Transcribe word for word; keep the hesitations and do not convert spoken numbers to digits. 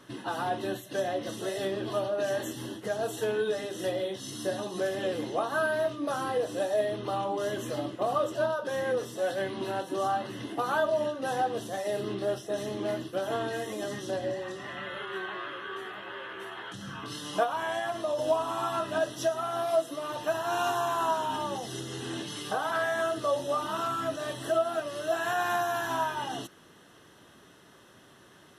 I just beg and plead for this, cause you leave me. Tell me, why am I the same? Are we supposed to be the same? That's why I will never tame this thing that's burning in me. I am the one that chose my path. I am the one that couldn't last.